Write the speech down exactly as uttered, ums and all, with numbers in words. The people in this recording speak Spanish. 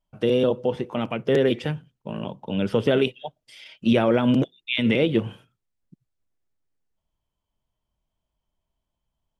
con la parte derecha, con, lo- con el socialismo, y hablan muy bien de ellos.